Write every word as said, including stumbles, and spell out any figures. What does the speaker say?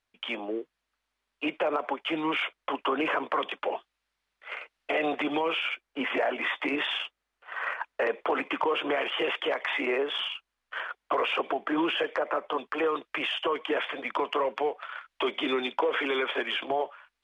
δική μου ήταν από εκείνους που τον είχαν πρότυπο. Έντιμος, ιδεαλιστής, ε, πολιτικός με αρχές και αξίες, προσωποποιούσε κατά τον πλέον πιστό και αυθεντικό τρόπο τον κοινωνικό φιλελευθερισμό